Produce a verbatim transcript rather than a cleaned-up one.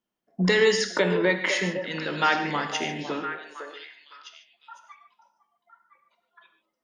There is convection in the magma chamber.